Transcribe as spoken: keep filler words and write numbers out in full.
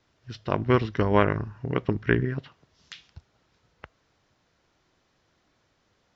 и с тобой разговариваю. В этом привет.